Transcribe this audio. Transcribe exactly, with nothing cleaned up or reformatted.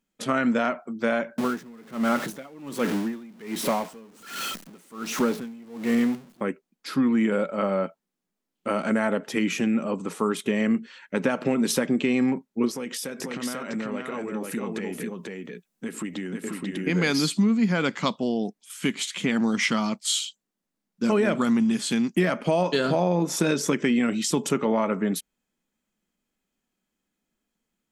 time that that version would have come out, because that one was like really based off of the first Resident Evil game, like truly a, a, a an adaptation of the first game. At that point, the second game was like set to like come set out, to and they're like, "Oh, it'll like, feel oh, dated. It'll feel dated if we do if, if we, we do." Hey, this. Man, this movie had a couple fixed camera shots that oh, yeah. were reminiscent. Yeah, Paul. Yeah. Paul says like that. You know, he still took a lot of inspiration